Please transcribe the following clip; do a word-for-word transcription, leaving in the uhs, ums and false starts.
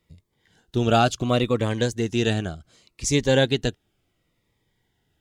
तुम राजकुमारी को ढांढस देती रहना, किसी तरह की तक